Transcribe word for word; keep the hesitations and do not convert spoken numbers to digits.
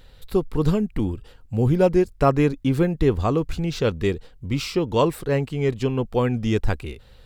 সমস্ত প্রধান ট্যুর মহিলাদের তাদের ইভেন্টে ভাল ফিনিশারদের বিশ্ব গল্ফ র‍্যাঙ্কিংয়ের জন্য পয়েন্ট দিয়ে থাকে।